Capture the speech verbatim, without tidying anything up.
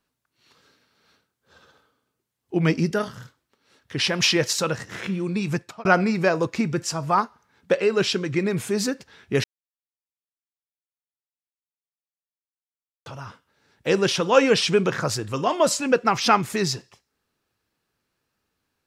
ומאידך, כשם שיש צורך חיוני ותורני ואלוקי בצבא, באלה שמגינים פיזית, יש תורה. אלה שלא יושבים בחזית ולא מוסרים את נפשם פיזית.